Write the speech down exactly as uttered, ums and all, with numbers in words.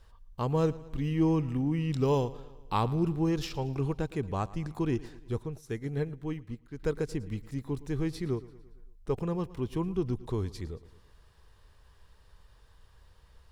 আমার প্রিয় লুই ল 'আমুর' বইয়ের সংগ্রহটাকে বাতিল করে যখন সেকেন্ড হ্যান্ড বই বিক্রেতার কাছে বিক্রি করতে হয়েছিল, তখন আমার প্রচণ্ড দুঃখ হয়েছিল।